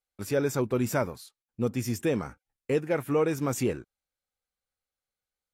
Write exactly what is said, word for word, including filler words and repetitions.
Comerciales autorizados. Notisistema. Edgar Flores Maciel.